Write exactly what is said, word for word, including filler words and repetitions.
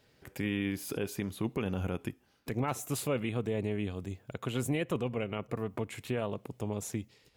Tí s eSIM sú úplne nahratí. Tak má to svoje výhody a nevýhody. Akože znie to dobre na prvé počutie, ale potom asi